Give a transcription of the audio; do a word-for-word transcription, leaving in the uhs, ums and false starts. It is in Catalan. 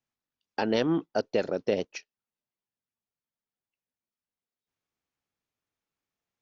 Anem a Terrateig.